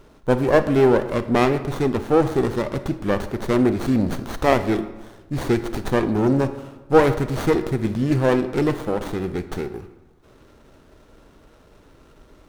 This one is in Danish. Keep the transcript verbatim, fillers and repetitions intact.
hvor vi oplever, at mange patienter forestiller sig, at de blot skal tage medicinen som starthjælp i seks til tolv måneder, hvorefter de selv kan vedligeholde eller fortsætte vægttabet.